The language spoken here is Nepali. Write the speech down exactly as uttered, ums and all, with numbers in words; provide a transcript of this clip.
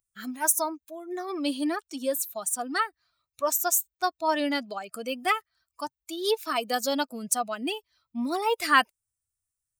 हाम्रा सम्पूर्ण मेहनत यस फसलमा प्रशस्त परिणत भएको देख्दा कति फाइदाजनक हुन्छ भन्ने मलाई थाहा थियो।